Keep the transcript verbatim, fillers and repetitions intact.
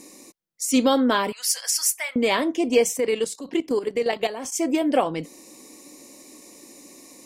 Simon Marius sostenne anche di essere lo scopritore della galassia di Andromeda.